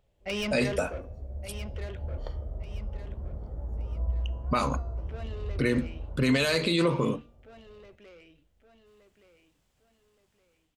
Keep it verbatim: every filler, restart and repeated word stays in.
Ahí, Ahí está. Al, ahí entré al juego. Ahí entré al juego. Ahí entré al juego. Vamos. Prim- primera vez que yo lo juego.